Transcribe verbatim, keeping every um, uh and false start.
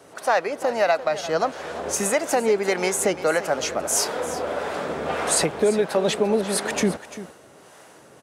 Oktay Bey'i tanıyarak başlayalım. Sizleri tanıyabilir miyiz, sektörle tanışmanız? Sektörle tanışmamız biz küçük küçük